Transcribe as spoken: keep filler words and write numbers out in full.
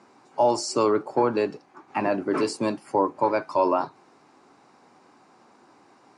also recorded an advertisement for Coca-Cola.